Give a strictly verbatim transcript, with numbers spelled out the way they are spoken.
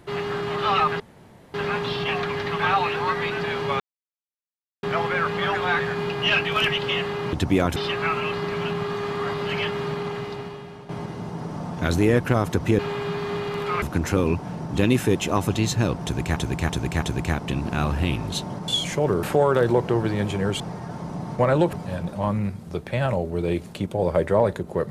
Yeah, do whatever you can. To be out. As the aircraft appeared out of control, Denny Fitch offered his help to the cat to the cat to the cat to the captain, Al Haynes. Shoulder forward, I looked over the engineers. When I looked and on the panel where they keep all the hydraulic equipment,